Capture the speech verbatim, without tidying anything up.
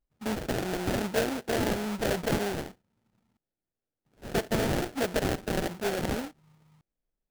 ditanam beberapa buah